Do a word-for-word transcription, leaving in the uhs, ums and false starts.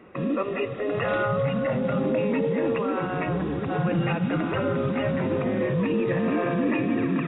Come get to know, come get to know. When I come up, never be done.